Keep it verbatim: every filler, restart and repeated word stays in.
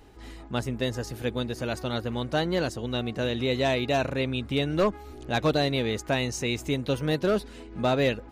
más intensas y frecuentes en las zonas de montaña. La segunda mitad del día ya irá remitiendo. La cota de nieve está en seiscientos metros. Va a haber